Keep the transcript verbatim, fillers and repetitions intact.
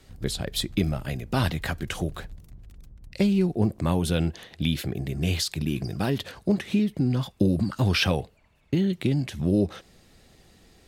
weshalb sie immer eine Badekappe trug. Ejo und Mausern liefen in den nächstgelegenen Wald und hielten nach oben Ausschau. Irgendwo